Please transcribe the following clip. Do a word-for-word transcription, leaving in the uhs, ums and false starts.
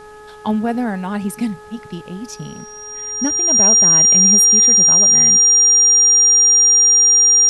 on whether or not he's going to make the A-team. Nothing about that in his future development.